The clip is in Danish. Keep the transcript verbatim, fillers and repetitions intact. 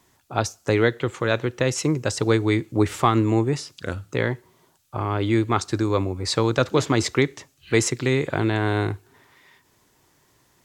as director for advertising. That's the way we, we fund movies yeah. there. Uh, you must do a movie. So that was my script, basically. And uh,